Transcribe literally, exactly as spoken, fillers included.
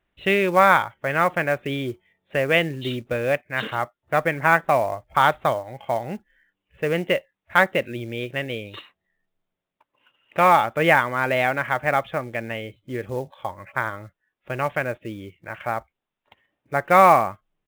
ชื่อว่า Final Fantasy เซเว่น Rebirth นะครับก็เป็นภาคต่อพาร์ทสองของเซเว่น เจ็ดภาคเจ็ด Remake นั่นเองก็ตัวอย่างมาแล้วนะครับให้รับชมกันใน YouTube ของทาง Final Fantasy นะครับแล้วก็